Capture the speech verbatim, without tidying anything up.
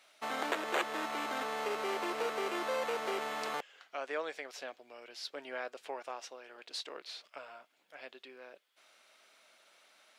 Uh, the only thing with sample mode is when you add the fourth oscillator, it distorts. Uh, I had to do that.